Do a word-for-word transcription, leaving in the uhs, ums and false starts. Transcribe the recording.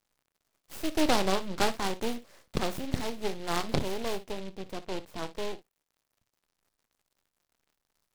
司機大佬，唔該快啲，頭先喺元朗喜利徑跌咗部手機。